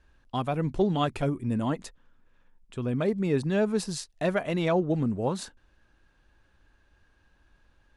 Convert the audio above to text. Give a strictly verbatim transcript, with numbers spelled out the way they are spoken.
I've had 'em pull my coat in the night, till they made me as nervous as ever any old woman was.